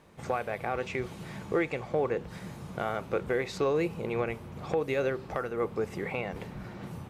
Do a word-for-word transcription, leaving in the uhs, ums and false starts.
fly back out at you, or you can hold it, uh, but very slowly, and you want to hold the other part of the rope with your hand.